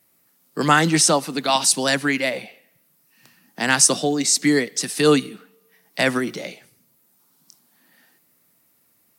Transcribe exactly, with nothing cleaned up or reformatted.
Remind yourself of the gospel every day and ask the Holy Spirit to fill you every day.